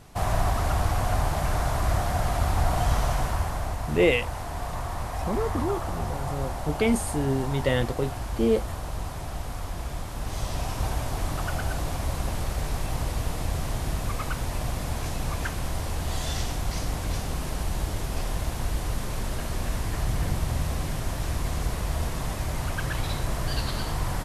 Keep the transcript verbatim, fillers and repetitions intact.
で、その後どうだったのかな、その保健室みたいなとこ行って、